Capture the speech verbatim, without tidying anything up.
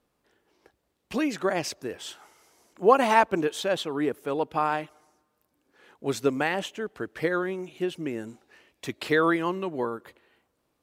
Please grasp this. What happened at Caesarea Philippi was the master preparing his men to carry on the work